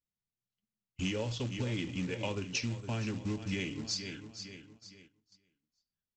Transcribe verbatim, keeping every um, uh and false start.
He also played in the other two final group games.